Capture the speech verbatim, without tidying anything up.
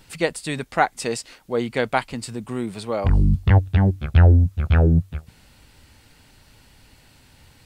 Forget to do the practice where you go back into the groove as well.